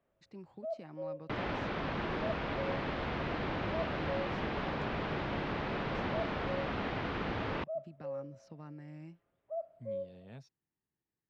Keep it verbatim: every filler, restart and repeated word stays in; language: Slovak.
S tým chutiam, lebo to je vybalansované. Nie.